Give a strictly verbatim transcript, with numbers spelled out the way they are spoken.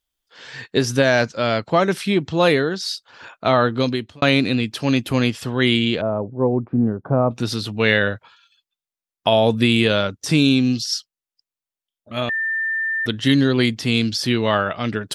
is that uh, quite a few players are going to be playing in the twenty twenty-three uh, World Junior Cup. This is where all the uh, teams, uh, the junior league teams who are under